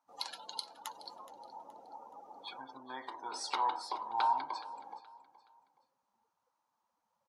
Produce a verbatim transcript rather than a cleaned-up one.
Try to make the strokes you want.